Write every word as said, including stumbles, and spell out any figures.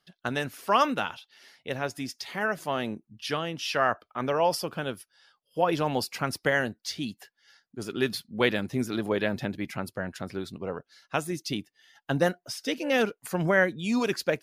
And then from that, it has these terrifying, giant, sharp, and they're also kind of white, almost transparent teeth, because it lives way down. Things that live way down tend to be transparent, translucent, whatever. Has these teeth. And then sticking out from where you would expect